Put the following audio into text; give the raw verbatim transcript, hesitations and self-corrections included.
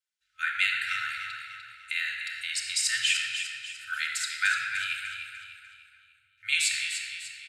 by mankind and is essential for its well-being. Music